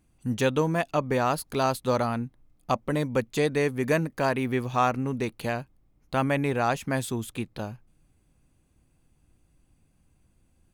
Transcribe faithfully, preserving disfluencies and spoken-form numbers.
ਜਦੋਂ ਮੈਂ ਅਭਿਆਸ ਕਲਾਸ ਦੌਰਾਨ ਆਪਣੇ ਬੱਚੇ ਦੇ ਵਿਘਨਕਾਰੀ ਵਿਵਹਾਰ ਨੂੰ ਦੇਖਿਆ ਤਾਂ ਮੈਂ ਨਿਰਾਸ਼ ਮਹਿਸੂਸ ਕੀਤਾ।